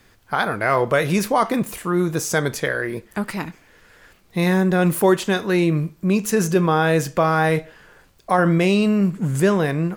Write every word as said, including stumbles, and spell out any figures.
I don't know, but he's walking through the cemetery. Okay. And unfortunately meets his demise by our main villain,